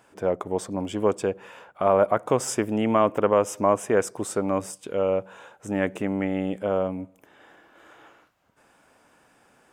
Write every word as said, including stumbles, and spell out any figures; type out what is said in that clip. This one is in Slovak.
to je ako v osobnom živote, ale ako si vnímal, treba mal si aj skúsenosť uh, s nejakými um,